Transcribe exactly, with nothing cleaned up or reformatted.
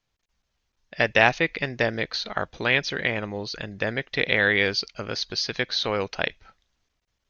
Edaphic endemics are plants or animals endemic to areas of a specific soil type.